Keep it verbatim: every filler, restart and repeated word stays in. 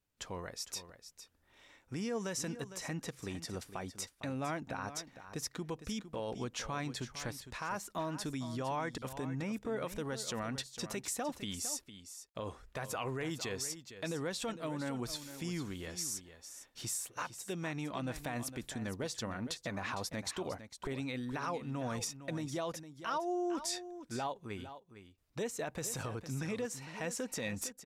tourist. tourist. Leo listened Leo attentively listened to the fight, to the fight and learned that and learned this group of people were trying to trespass onto the yard of the neighbor of the restaurant to take selfies. Oh, that's oh, outrageous. That's outrageous. And the restaurant and the owner restaurant was owner furious. furious. He slapped he the menu slapped on the fence on between the restaurant and the house next door, creating a loud noise, and then yelled, out, out loudly. loudly. This episode, this episode made us hesitant. hesitant